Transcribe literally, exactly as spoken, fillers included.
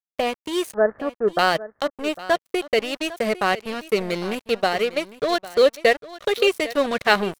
तैंतीस वर्षों के बाद अपने सबसे करीबी सहपाठियों से मिलने के बारे में सोच सोच कर खुशी से झूम उठा हूँ।